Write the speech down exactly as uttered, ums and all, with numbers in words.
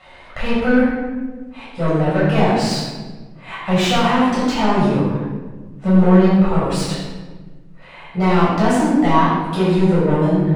Paper, you'll never guess. I shall have to tell you. The Morning Post. Now, doesn't that give you the woman?